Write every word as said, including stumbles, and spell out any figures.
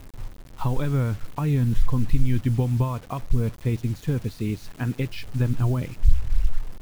However, ions continue to bombard upward-facing surfaces and edge them away.